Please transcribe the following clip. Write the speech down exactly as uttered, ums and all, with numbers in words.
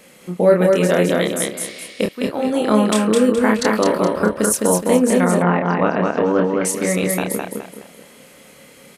on board with these arguments. If we only own truly practical or purposeful things in our lives, what a soulless experience that is.